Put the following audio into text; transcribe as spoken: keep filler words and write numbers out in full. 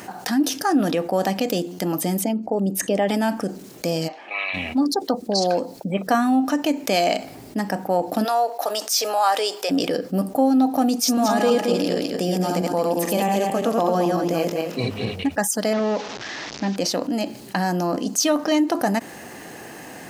短期間の旅行だけで行っても全然こう見つけられなくって、もうちょっとこう時間をかけてなんかこうこの小道も歩いてみる、向こうの小道も歩いてみるっていうのでこう見つけられることが多いので、なんかそれをなんてでしょうね、あのいちおくえんとかな